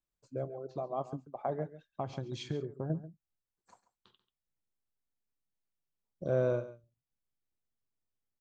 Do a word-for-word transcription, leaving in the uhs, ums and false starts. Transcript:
افلام ويطلع معاه فيلم حاجه عشان يشهره، فاهم؟ آه